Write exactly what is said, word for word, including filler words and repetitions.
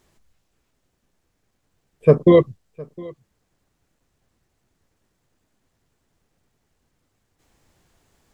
Saturno. Saturno.